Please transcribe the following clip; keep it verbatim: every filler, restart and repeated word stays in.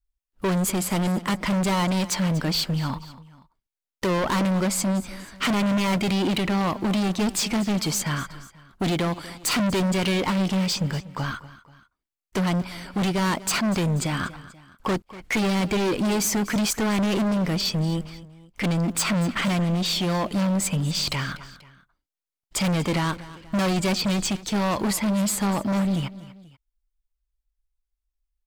온 세상은 악한 자 안에 처한 것이며 또 아는 것은 하나님의 아들이 이르러 우리에게 지각을 주사 우리로 참된 자를 알게 하신 것과 또한 우리가 참된 자 곧 그의 아들 예수 그리스도 안에 있는 것이니 그는 참 하나님이시요 영생이시라. 자녀들아, 너희 자신을 지켜 우상에서 멀리하라.